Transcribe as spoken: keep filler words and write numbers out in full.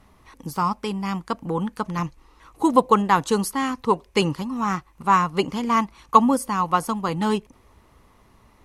gió Tây Nam cấp bốn, cấp năm. Khu vực quần đảo Trường Sa thuộc tỉnh Khánh Hòa và Vịnh Thái Lan có mưa rào và dông vài nơi.